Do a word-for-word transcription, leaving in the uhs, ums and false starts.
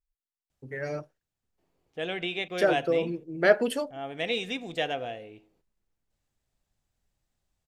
हो गया। चलो ठीक है, कोई चल बात तो नहीं। मैं पूछूं। हाँ, मैंने इजी पूछा था भाई।